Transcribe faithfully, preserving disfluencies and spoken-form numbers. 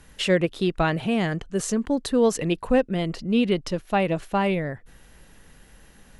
Sure to keep on hand the simple tools and equipment needed to fight a fire.